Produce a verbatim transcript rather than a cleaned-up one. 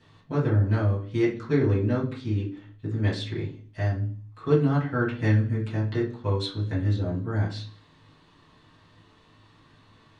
Whether or no, he had clearly no key to the mystery, and could not hurt him who kept it close within his own breast.